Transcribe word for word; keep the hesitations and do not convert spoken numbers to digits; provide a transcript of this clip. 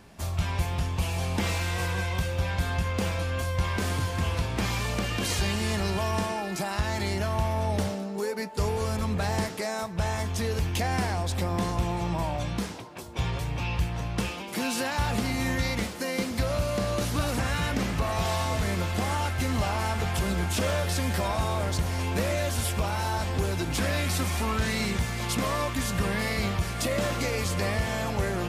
Singing along, tying it on, we'll be throwing them back out back till the cows come home. Cause out here anything goes behind the bar, in the parking lot between the trucks and cars. There's a spot where the drinks are free, smoke is green, tailgates down where